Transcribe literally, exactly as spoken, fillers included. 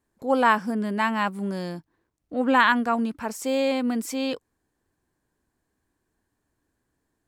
गला होनो नाङा बुङो, अब्ला आं गावनि फारसे मोनसे